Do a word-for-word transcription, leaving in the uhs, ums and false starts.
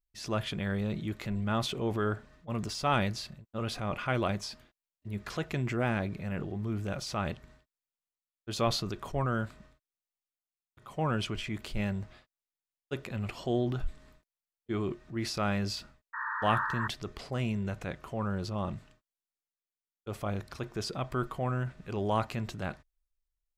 selection area, you can mouse over one of the sides and notice how it highlights, and you click and drag and it will move that side. There's also the corner corners which you can click and hold to resize locked into the plane that that corner is on. So if I click this upper corner, it'll lock into that